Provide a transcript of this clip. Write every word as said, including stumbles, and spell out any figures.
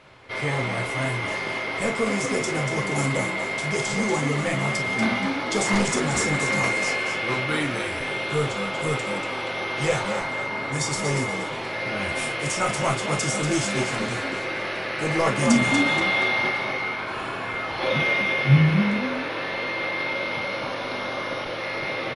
Here, my friend. Hercules getting a boat lined up to get you and your men out of here. Just meet him at Saint Thomas. Will be me. Good, good, good. Yeah, this is for you. Thanks. It's not much, but it's the least we can do. Good luck getting out.